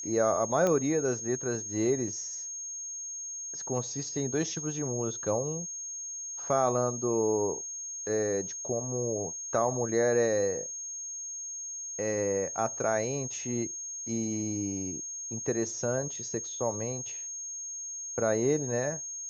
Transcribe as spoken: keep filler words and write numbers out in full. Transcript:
E a, a maioria das letras deles consistem em dois tipos de música. Um falando é, de como tal mulher é, é atraente e interessante sexualmente para ele, né?